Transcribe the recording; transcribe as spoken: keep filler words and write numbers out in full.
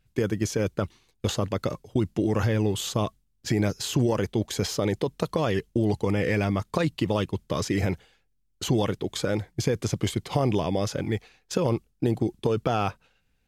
tietenkin se, että jos sä oot vaikka huippu-urheilussa siinä suorituksessa, niin totta kai ulkoinen elämä, kaikki vaikuttaa siihen suoritukseen. Se, että sä pystyt handlaamaan sen, niin se on niin kuin toi pää,